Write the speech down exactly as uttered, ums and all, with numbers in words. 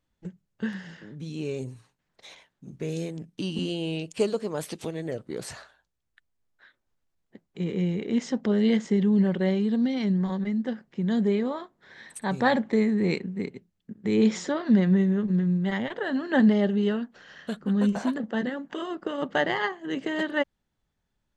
Bien, ven. ¿Y qué es lo que más te pone nerviosa? Eh, eso podría ser uno, reírme en momentos que no debo. Sí. Aparte de, de- de eso, me, me, me- me agarran unos nervios, como diciendo, pará un poco, pará, deja de reír.